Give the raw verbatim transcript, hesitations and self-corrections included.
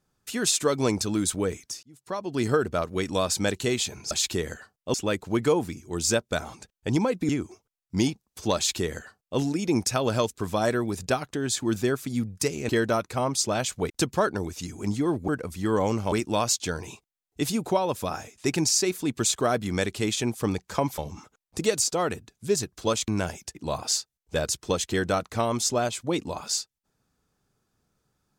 If you're struggling to lose weight, you've probably heard about weight loss medications, PlushCare, like Wegovy or Zepbound, and you might be you. Meet PlushCare, a leading telehealth provider with doctors who are there for you day and care dot com slash weight to partner with you in your word of your own weight loss journey. If you qualify, they can safely prescribe you medication from the comfort. To get started, visit Plush Night Loss. That's plushcare dot com slash weight loss.